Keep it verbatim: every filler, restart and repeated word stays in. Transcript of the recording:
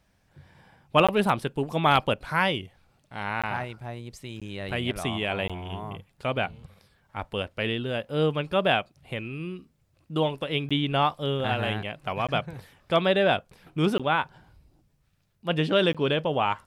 วันรอบที่สามเสร็จปุ๊บก็มาเปิดไพ่อ่าไพ่ไพ่ยี่สิบสี่อะไรไพ่ยี่สิบสี่อะไรอย่างงี้ก็แบบอ่ะเปิดไปเรื่อยๆเออมันก็แบบเห็นดวงตัวเองดีเนาะเอออะไรเงี้ยแต่ว่าแบบก็ไม่ได้แบบรู้สึกว่ามันจะช่วยเลยกูได้ปะวะ